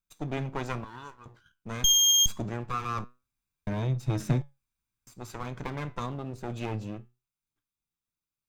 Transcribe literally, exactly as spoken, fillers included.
descobrindo coisa nova, né? Descobrindo palavras diferentes, receitas, você vai incrementando no seu dia a dia.